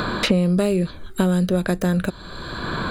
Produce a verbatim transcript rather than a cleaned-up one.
kuhembayo abantu bakatandika